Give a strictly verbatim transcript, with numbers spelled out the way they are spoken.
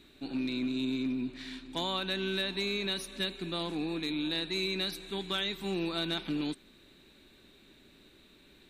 المؤمنين قال الذين استكبروا للذين استضعفوا أنحن